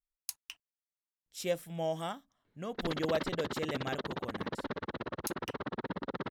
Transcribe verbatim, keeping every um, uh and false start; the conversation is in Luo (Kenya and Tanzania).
Chef Moha nopuonjowa tedo ochele mar coconut